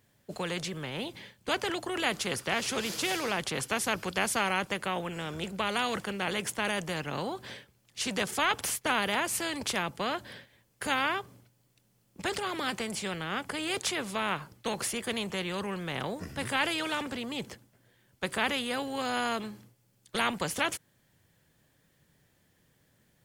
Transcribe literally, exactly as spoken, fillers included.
cu colegii mei, toate lucrurile acestea, șoricelul acesta s-ar putea să arate ca un mic balaur când aleg starea de rău și, de fapt, starea să înceapă ca, pentru a mă atenționa că e ceva toxic în interiorul meu pe care eu l-am primit, pe care eu uh, l-am păstrat.